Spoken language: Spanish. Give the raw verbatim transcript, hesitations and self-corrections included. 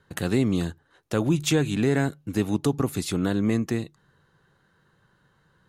Academia, Tawichi Aguilera debutó profesionalmente